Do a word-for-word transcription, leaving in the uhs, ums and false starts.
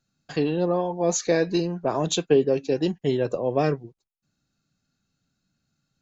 تحقیق را آغاز کردیم و آنچه پیدا کردیم حیرت آور بود.